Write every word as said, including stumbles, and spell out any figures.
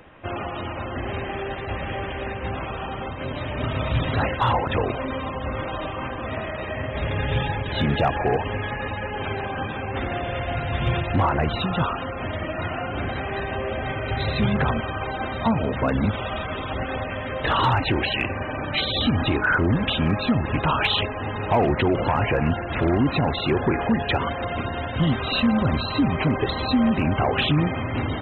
在澳洲、新加坡、马来西亚、香港、澳门，他就是世界和平教育大使，澳洲华人佛教协会会长，一千万信众的心灵导师，